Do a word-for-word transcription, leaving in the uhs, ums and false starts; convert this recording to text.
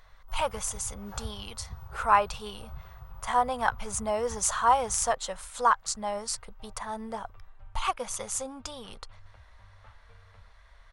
"Pegasus indeed," cried he, turning up his nose as high as such a flat nose could be turned up. "Pegasus indeed!